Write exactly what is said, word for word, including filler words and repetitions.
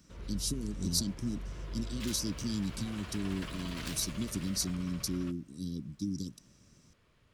I'm sure at some point, and obviously playing a character uh, of significance and wanting to uh, do that